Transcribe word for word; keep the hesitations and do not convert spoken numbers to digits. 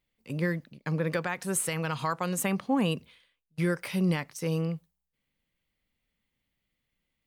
you're, I'm going to go back to the same, I'm going to harp on the same point. You're connecting